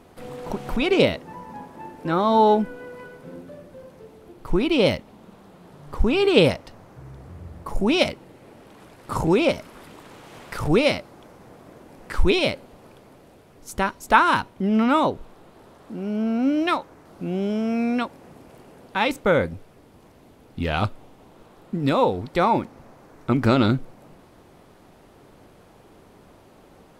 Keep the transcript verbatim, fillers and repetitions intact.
Qu quit it! No! Quit it! Quit it! Quit! Quit! Quit! Quit! Stop! Stop! No! No! No! Iceberg! Yeah? No, don't! I'm gonna.